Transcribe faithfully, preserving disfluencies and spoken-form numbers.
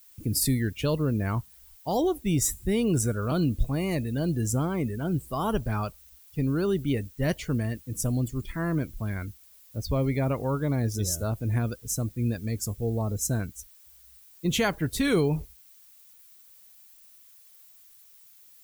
You can sue your children now. All of these things that are unplanned and undesigned and unthought about can really be a detriment in someone's retirement plan. That's why we got to organize this yeah. stuff and have something that makes a whole lot of sense. In chapter two,